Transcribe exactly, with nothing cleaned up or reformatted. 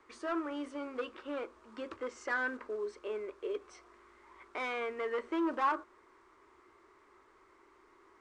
For some reason, they can't get the sound pools in it. And the thing about